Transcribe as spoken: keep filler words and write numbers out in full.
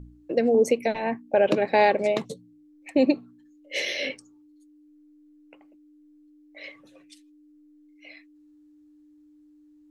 de música para relajarme.